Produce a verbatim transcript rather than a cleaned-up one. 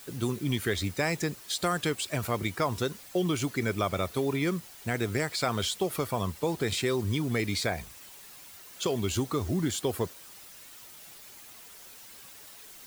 doen universiteiten, start-ups en fabrikanten onderzoek in het laboratorium naar de werkzame stoffen van een potentieel nieuw medicijn. Ze onderzoeken hoe de stoffen